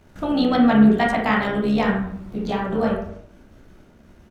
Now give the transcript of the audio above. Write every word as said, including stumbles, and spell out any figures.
พรุ่งนี้วันวันหยุดราชการแล้วรู้หรือยังหยุดยาวด้วย